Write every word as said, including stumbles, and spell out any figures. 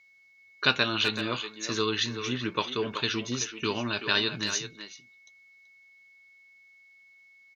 Quant à l'ingénieur, ses origines juives lui porteront préjudice durant la période nazie.